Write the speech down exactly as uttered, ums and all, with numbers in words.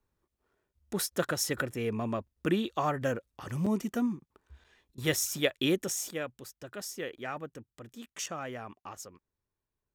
पुस्तकस्य कृते मम प्रीआर्डर् अनुमोदितम्, यस्य एतस्य पुस्तकस्य यावत् प्रतीक्षायाम् आसम्।